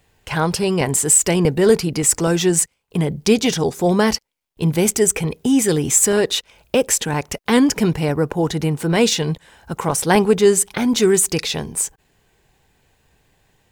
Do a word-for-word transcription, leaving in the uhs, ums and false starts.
Counting and sustainability disclosures in a digital format, investors can easily search, extract and compare reported information across languages and jurisdictions.